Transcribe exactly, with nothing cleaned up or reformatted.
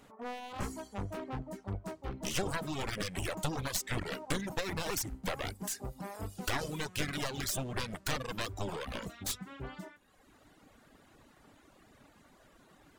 Juha Vuorinen ja Tuomas Kyrö ylpeinä esittävät kaunokirjallisuuden karvakuonot.